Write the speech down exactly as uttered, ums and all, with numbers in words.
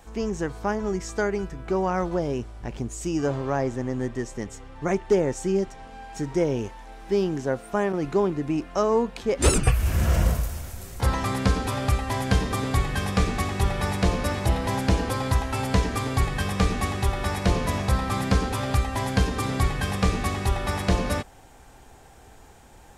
Things are finally starting to go our way. I can see the horizon in the distance. Right there, see it? Today, things are finally going to be okay.